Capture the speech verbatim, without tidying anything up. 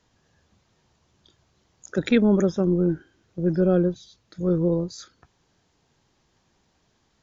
Каким образом вы выбирали твой голос?